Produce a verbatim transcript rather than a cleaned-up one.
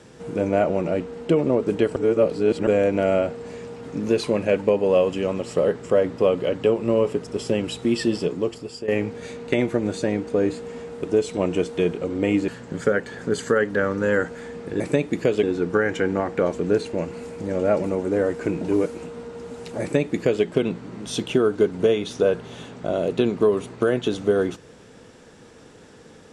than that one. I don't know what the difference is. That was this. Then uh, this one had bubble algae on the frag plug. I don't know if it's the same species. It looks the same, came from the same place, but this one just did amazing. In fact, this frag down there, I think because it is a branch I knocked off of this one. You know, that one over there, I couldn't do it. I think because it couldn't secure a good base, that uh, it didn't grow branches very